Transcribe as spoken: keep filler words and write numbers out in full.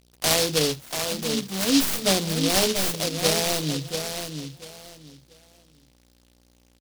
harder, harder, embrace them once again.